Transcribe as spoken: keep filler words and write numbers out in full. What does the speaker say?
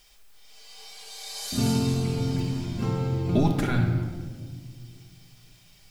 Утро